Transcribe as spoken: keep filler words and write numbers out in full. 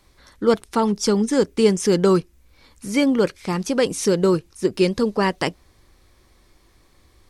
Luật phòng chống rửa tiền sửa đổi. Riêng luật khám chữa bệnh sửa đổi dự kiến thông qua tại